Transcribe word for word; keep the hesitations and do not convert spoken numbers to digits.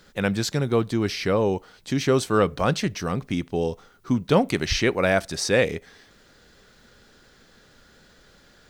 And I'm just going to go do a show, two shows for a bunch of drunk people who don't give a shit what I have to say.